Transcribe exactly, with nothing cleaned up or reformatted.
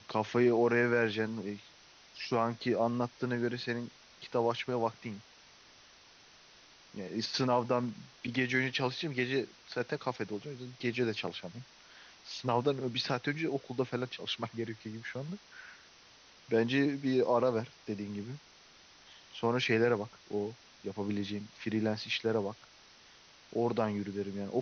Kafayı oraya vereceksin. E, Şu anki anlattığına göre senin kitap açmaya vaktin. Yani sınavdan bir gece önce çalışayım. Gece zaten kafede olacağım. Gece de çalışamam. Sınavdan bir saat önce okulda falan çalışmak gerekiyor gibi şu anda. Bence bir ara ver dediğin gibi. Sonra şeylere bak. O yapabileceğin freelance işlere bak. Oradan yürü derim yani.